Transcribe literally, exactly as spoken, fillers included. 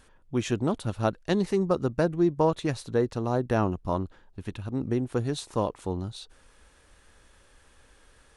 We should not have had anything but the bed we bought yesterday to lie down upon, if it hadn't been for his thoughtfulness."